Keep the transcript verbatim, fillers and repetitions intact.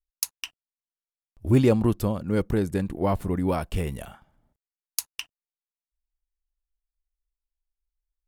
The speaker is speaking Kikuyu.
William Ruto niwe president wa bũrũri wa Kenya.